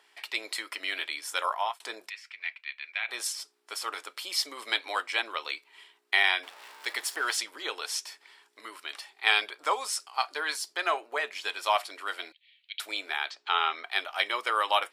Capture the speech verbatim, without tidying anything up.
connecting to communities that are often disconnected, and that is the sort of the peace movement more generally, and the conspiracy realist movement. And those, uh, there has been a wedge that is often driven between that, um, and I know there are a lot of